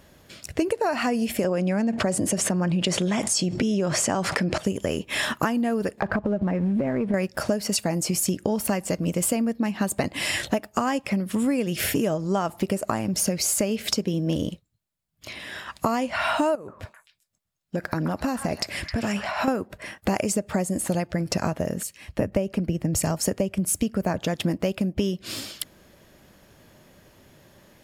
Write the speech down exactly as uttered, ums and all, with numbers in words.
Think about how you feel when you're in the presence of someone who just lets you be yourself completely. I know that a couple of my very, very closest friends who see all sides of me, the same with my husband. Like, I can really feel love because I am so safe to be me. I hope, look, I'm not perfect, but I hope that is the presence that I bring to others, that they can be themselves, that they can speak without judgment, they can be